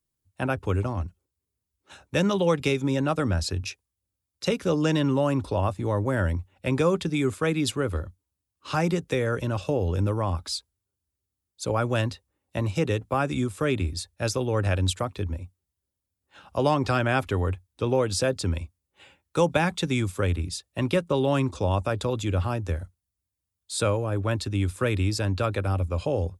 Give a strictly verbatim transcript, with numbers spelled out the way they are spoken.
And I put it on. Then the Lord gave me another message. Take the linen loincloth you are wearing and go to the Euphrates River. Hide it there in a hole in the rocks. So I went and hid it by the Euphrates, as the Lord had instructed me. A long time afterward, the Lord said to me, Go back to the Euphrates and get the loincloth I told you to hide there. So I went to the Euphrates and dug it out of the hole,